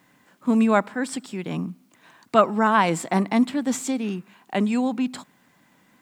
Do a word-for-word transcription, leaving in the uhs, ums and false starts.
whom you are persecuting. But rise and enter the city, and you will be told